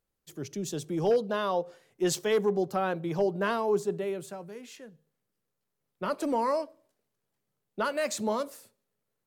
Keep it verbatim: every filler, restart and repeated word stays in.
Verse two says, behold, now is favorable time. Behold, now is the day of salvation. Not tomorrow, not next month,